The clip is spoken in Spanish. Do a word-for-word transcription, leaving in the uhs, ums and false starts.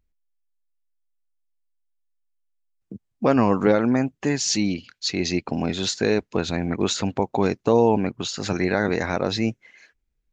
Bueno, realmente sí, sí, sí, como dice usted, pues a mí me gusta un poco de todo, me gusta salir a viajar así.